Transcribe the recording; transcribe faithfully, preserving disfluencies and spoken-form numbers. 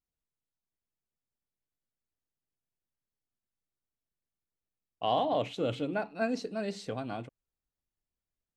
哦，是的，是的，那那你喜那你喜欢哪种？